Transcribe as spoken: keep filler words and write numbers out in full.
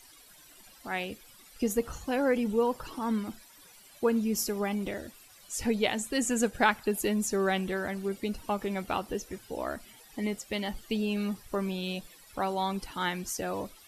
right? Because the clarity will come when you surrender. So yes, this is a practice in surrender, and we've been talking about this before, and it's been a theme for me for a long time. So